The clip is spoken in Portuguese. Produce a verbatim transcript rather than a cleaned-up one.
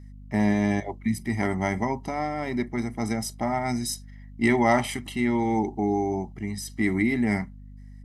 É, o príncipe Harry vai voltar e depois vai fazer as pazes. E eu acho que o, o príncipe William